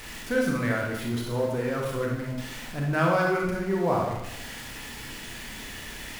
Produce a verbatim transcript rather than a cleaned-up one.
Personally, I refused all they offered me, and now I will tell you why.